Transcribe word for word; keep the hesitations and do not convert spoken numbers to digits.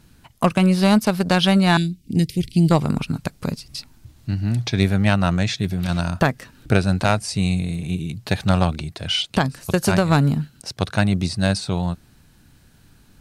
organizująca wydarzenia networkingowe, można tak powiedzieć. Mhm, czyli wymiana myśli, wymiana tak. prezentacji i technologii też. Tak, spotkanie, zdecydowanie. Spotkanie biznesu.